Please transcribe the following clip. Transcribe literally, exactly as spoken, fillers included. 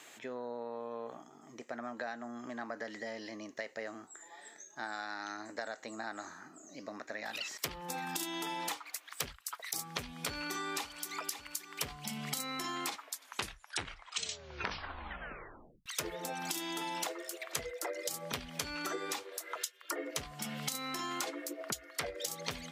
medyo hindi pa naman ganong minamadali dahil hinintay pa yung uh, darating na ano, ibang materyales.